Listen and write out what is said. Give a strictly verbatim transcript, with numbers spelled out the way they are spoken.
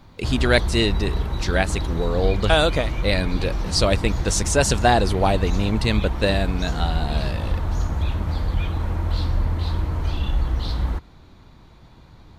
He directed Jurassic World. Oh, okay. And so I think the success of that is why they named him, but then... Uh,